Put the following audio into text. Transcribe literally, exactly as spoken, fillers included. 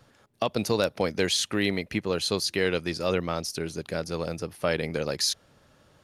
up until that point, they're screaming. People are so scared of these other monsters that Godzilla ends up fighting. They're like